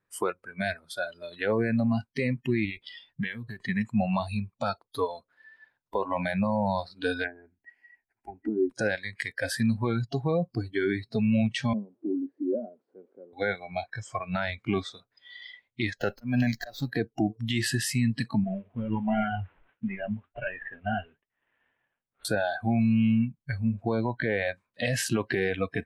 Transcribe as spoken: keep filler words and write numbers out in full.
fue el primero. O sea, lo llevo viendo más tiempo y veo que tiene como más impacto, por lo menos desde el punto de vista de alguien que casi no juega estos juegos, pues yo he visto mucho publicidad acerca del juego, más que Fortnite incluso. Y está también el caso que P U B G se siente como un juego más, digamos, tradicional. O sea, es un, es un juego que es lo que, lo que